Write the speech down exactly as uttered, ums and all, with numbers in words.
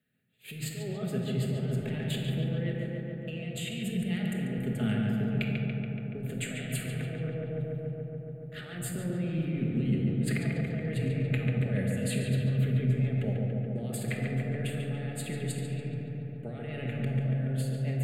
She still loves it. She still has a passion for it, and she's adapting with the times, with the transfer portal. Constantly, we lose a couple players, you gain a couple players. This year's a perfect example. Lost a couple players from last year's team, brought in a couple players, and